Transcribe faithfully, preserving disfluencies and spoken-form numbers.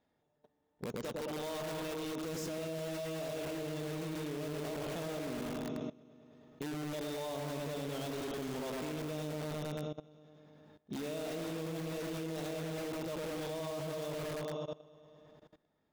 واتقوا الله الذي تساءلون به والأرحام إن الله كان عليكم رقيبا. يا أيها الذين آمنوا اتقوا الله